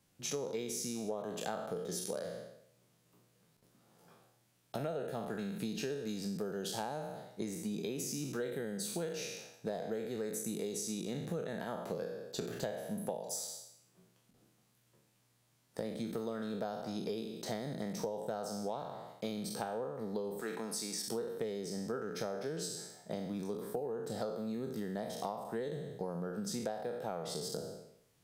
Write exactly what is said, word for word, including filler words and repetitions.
Digital A C wattage output display. Another comforting feature these inverters have is the A C breaker and switch that regulates the A C input and output to protect from faults. Thank you for learning about the eight, ten, and twelve thousand watt Ames Power low frequency split phase inverter chargers, and we look forward to helping you with your next off-grid or emergency backup power system.